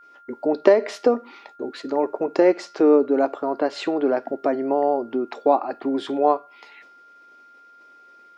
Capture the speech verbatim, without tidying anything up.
Le contexte, donc c'est dans le contexte de la présentation de l'accompagnement de trois à douze mois